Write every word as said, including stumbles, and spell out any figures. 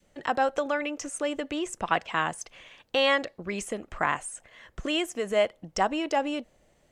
about the Learning to Slay the Beast podcast and recent press. Please visit w w w